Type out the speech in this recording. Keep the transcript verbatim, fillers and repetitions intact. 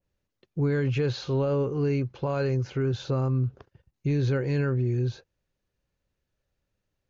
we're just slowly plodding through some user interviews.